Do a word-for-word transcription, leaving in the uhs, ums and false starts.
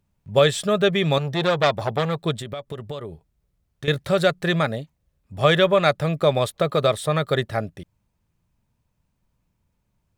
ବୈଷ୍ଣୋଦେବୀ ମନ୍ଦିର ବା ଭବନକୁ ଯିବା ପୂର୍ବରୁ ତୀର୍ଥଯାତ୍ରୀମାନେ ଭୈରବନାଥଙ୍କ ମସ୍ତକ ଦର୍ଶନ କରିଥାନ୍ତି ।